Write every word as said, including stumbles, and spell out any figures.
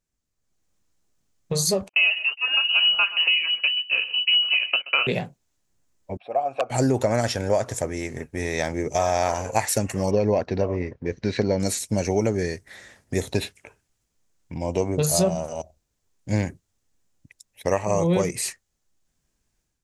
بالظبط يعني. وبصراحة أنسب حل، وكمان عشان الوقت فبي بي يعني بيبقى أحسن في موضوع الوقت ده، بي- بيختصر لو الناس مشغولة، بي بيختصر الموضوع، بيبقى بالظبط. مم. بصراحة كويس.